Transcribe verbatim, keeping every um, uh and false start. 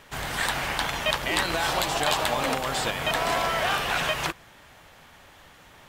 And that one's just one more save.